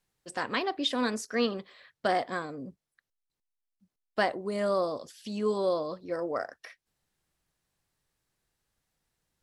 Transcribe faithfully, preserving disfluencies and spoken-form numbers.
that might not be shown on screen, but um, but will fuel your work.